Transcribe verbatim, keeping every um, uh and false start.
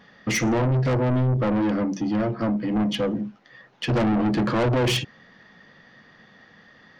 شما می توانیم برای همدیگر همپیمان شویم، چه در محیط کار باشید